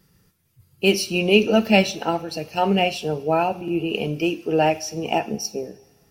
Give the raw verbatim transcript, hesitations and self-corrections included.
Its unique location offers a combination of wild beauty and deep, relaxing atmosphere.